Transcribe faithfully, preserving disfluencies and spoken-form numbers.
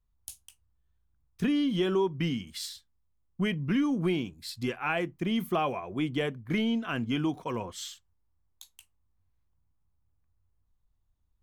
Three yellow bees with blue wings dey hide three flower wey get green and yellow colors.